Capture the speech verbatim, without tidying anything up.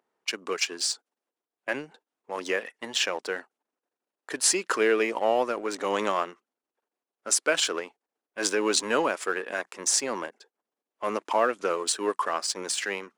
to bushes, and, while yet in shelter, could see clearly all that was going on, especially as there was no effort at concealment on the part of those who were crossing the stream.